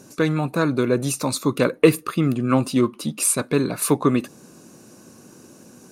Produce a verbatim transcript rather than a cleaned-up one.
expérimentale de la distance focale f' d'une lentille optique s'appelle la focométrie.